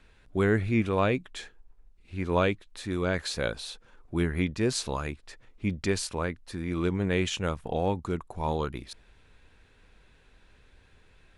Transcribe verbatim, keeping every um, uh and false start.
Where he liked, he liked to excess. Where he disliked, he disliked to the elimination of all good qualities.